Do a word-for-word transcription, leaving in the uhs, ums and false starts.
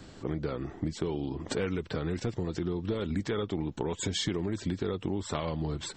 მიდან მიწვეულ მწერლებთან ერთად მონაწილეობდა ლიტერატურულ პროცესში, რომელიც ლიტერატურულ საღამოებს